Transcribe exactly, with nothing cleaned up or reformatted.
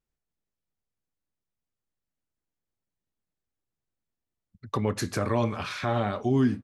Como chicharrón, ajá, uy.